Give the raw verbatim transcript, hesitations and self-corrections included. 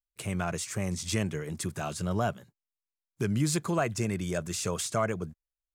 came out as transgender in two thousand eleven. The musical identity of the show started with